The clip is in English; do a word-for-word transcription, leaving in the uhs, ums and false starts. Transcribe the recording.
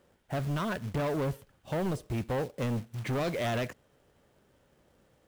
have not dealt with homeless people and drug addicts